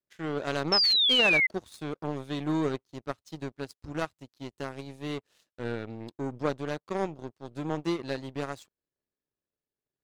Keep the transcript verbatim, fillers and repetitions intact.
à la marche et à la course en vélo euh, qui est partie de Place Poulart et qui est arrivée euh, au bois de la Cambre pour demander la libération